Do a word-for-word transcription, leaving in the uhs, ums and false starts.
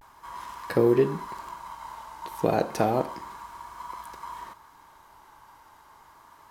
coated, flat top.